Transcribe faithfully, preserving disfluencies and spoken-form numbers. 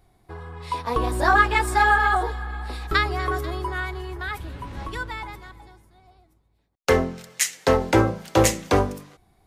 I guess so, I guess so. I am a queen, I need my king. You better not